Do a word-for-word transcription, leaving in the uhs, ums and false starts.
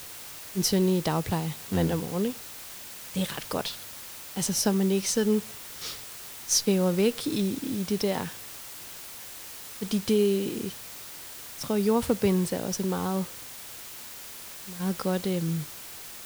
min søn i dagpleje mandag morgen, ikke? Det er ret godt. Altså, så man ikke sådan svæver væk i, i det der. Fordi det, jeg tror, jordforbindelse er også et meget, meget godt øhm,